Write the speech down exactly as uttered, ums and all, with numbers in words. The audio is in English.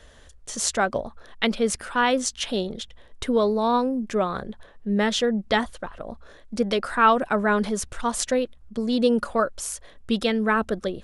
to struggle, and his cries changed to a long-drawn, measured death rattle, did the crowd around his prostrate, bleeding corpse begin rapidly